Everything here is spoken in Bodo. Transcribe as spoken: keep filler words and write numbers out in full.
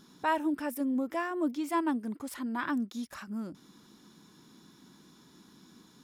बारहुंखाजों मोगा मोगि जानांगोनखौ सानना आं गिखाङो।